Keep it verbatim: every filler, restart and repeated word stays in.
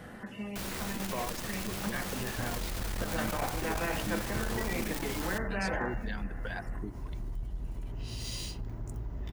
Okay, fine. Back in the house. Let's throw down the bath quickly.